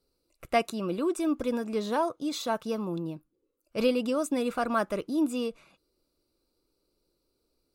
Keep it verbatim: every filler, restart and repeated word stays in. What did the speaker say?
К таким людям принадлежал и Шакьямуни, религиозный реформатор Индии